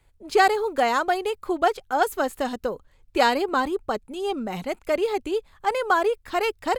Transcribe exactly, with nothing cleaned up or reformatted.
જ્યારે હું ગયા મહિને ખૂબ જ અસ્વસ્થ હતો ત્યારે મારી પત્નીએ મહેનત કરી હતી અને મારી ખરેખર